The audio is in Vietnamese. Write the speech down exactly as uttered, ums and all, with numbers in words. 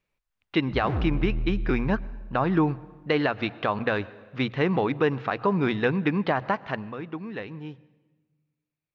Trình Giảo Kim biết ý cười ngất, nói luôn, đây là việc trọn đời, vì thế mỗi bên phải có người lớn đứng ra tác thành mới đúng lễ nghi.